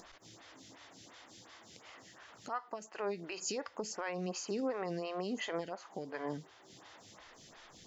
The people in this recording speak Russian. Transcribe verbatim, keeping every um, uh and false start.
Как построить беседку своими силами наименьшими расходами?